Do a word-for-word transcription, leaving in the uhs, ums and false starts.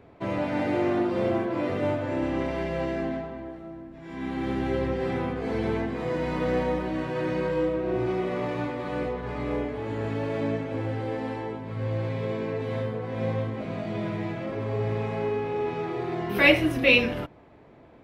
Price has been